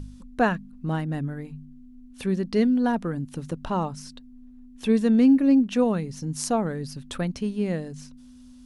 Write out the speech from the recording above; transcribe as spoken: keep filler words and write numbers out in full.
back my memory, through the dim labyrinth of the past, through the mingling joys and sorrows of twenty years.